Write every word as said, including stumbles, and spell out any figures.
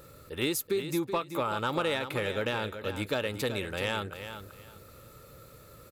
Respect दिवपाक कळना मरे ह्या खेळगड्यांक अधिकाऱ्यांच्या निर्णयांक.